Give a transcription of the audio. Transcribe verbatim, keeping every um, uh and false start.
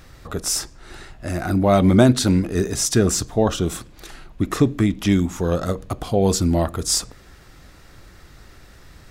markets. Uh, and while momentum is still supportive, we could be due for a, a pause in markets